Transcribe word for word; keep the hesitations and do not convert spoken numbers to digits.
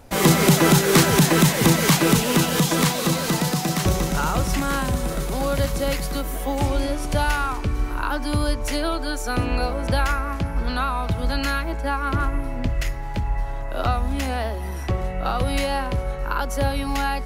I'll smile what it takes to fool this town. I'll do it till the sun goes down and all through the night time. Oh yeah, oh yeah, I'll tell you what